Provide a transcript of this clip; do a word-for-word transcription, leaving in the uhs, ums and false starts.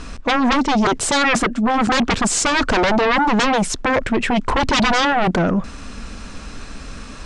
Already it seems that we've made but a circle and are on the very spot which we quitted an hour ago.